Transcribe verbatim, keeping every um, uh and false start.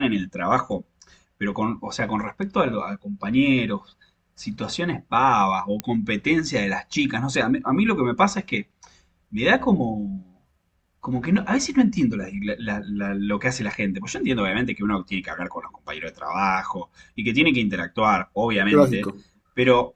en el trabajo, pero con, o sea, con respecto a, lo- a compañeros, situaciones pavas o competencia de las chicas, no sé, a mí, a mí lo que me pasa es que me da como, como que no, a veces no entiendo la- la- la- lo que hace la gente. Pues yo entiendo obviamente que uno tiene que hablar con los compañeros de trabajo y que tiene que interactuar, obviamente, Lógico. pero